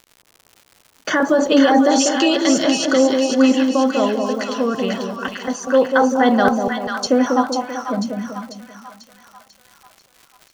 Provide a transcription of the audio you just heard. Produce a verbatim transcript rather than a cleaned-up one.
Cafodd ei addysgu yn Ysgol Wirfoddol Victoria ac Ysgol Elfennol Trehocyn.